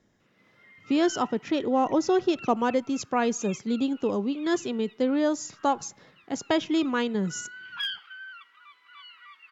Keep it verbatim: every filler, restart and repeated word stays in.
fears of a trade war also hit commodities prices leading to a weakness in materials stocks especially miners